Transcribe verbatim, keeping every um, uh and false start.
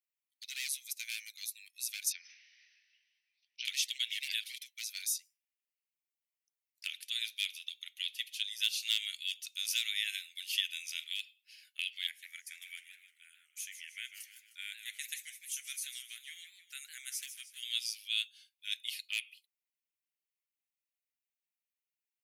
Od razu wystawiajmy go z, z wersją. Żebyś to będzie pięć punktów bez wersji. Tak, to jest bardzo dobry protip, czyli zaczynamy od zero jeden bądź jeden zero, albo jakie wersjonowanie e, przyjmiemy. E, jak jesteśmy przy wersjonowaniu, ten em es owy pomysł w e, ich A P I